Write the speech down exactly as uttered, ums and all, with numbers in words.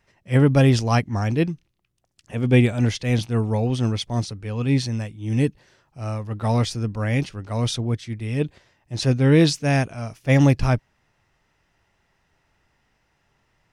everybody's like-minded. Everybody understands their roles and responsibilities in that unit, uh, regardless of the branch, regardless of what you did. And so there is that uh, family type